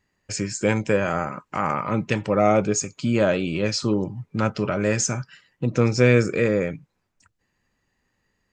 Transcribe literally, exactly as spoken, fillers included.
resistente a, a- a temporadas de sequía y es su naturaleza. Entonces, eh,